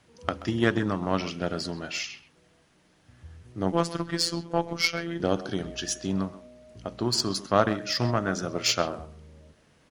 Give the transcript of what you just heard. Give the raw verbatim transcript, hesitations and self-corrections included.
а ти jedino možeš da razumeš. Mnogostruki su pokušaji da otkrijem čistinu, a tu se u stvari šuma ne završava.